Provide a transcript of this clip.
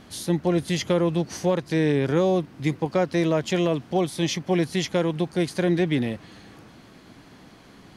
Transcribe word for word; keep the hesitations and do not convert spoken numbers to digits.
Sunt polițiști care o duc foarte rău, din păcate la celălalt pol sunt și polițiști care o duc extrem de bine.